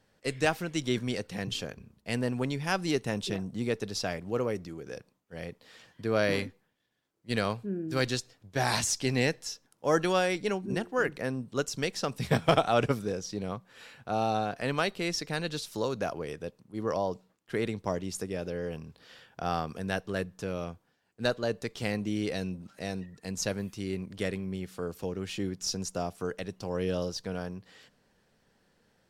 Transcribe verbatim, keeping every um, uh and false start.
it definitely gave me attention. And then when you have the attention, yeah. you get to decide, what do I do with it, right? Do I, mm. you know, mm. do I just bask in it? Or do I, you know, network and let's make something out of this, you know? Uh, and in my case, it kind of just flowed that way, that we were all creating parties together, and um, and that led to and that led to Candy and and and Seventeen getting me for photo shoots and stuff, for editorials, gonna.